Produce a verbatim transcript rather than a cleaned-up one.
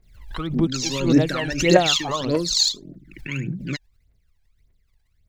كوميك بوك خلاص